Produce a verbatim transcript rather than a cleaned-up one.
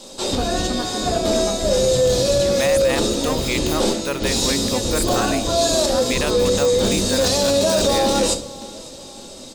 मैं ਰੈਂਪ ਤੋਂ ਹੇਠਾਂ ਉਤਰਦੇ ਹੋਏ ਠੋਕਰ ਖਾ ਲਈ। ਮੇਰਾ ਗੋਡਾ ਪੂਰੀ ਤਰ੍ਹਾਂ ਦਰਦ ਕਰ ਰਿਹਾ ਹੈ।